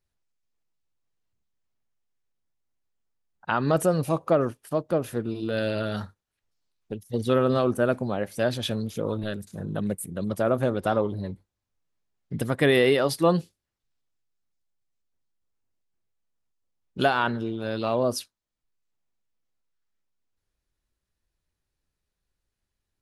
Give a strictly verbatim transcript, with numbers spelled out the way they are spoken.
عامة فكر فكر في ال- في الفزورة اللي انا قلتها لك وما عرفتهاش، عشان مش هقولها لك يعني. لما ت- لما تعرفها يبقى تعالى قولها لي. انت فاكر هي ايه اصلا؟ لا، عن ال- العواصم.